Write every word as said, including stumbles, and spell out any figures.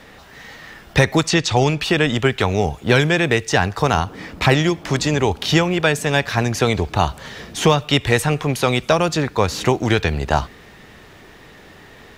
배꽃이 저온 피해를 입을 경우 열매를 맺지 않거나 반륙 부진으로 기형이 발생할 가능성이 높아 수확기 배상품성이 떨어질 것으로 우려됩니다.